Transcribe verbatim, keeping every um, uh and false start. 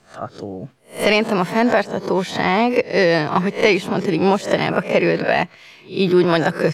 Szerintem a fenntarthatóság, ahogy te is mondtad, így mostanában került be, így úgymond a